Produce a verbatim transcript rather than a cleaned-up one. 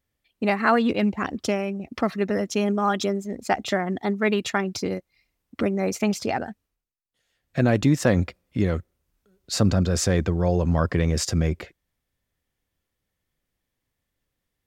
you know, how are you impacting profitability and margins, et cetera, and, and really trying to bring those things together. And I do think, you know, sometimes I say the role of marketing is to make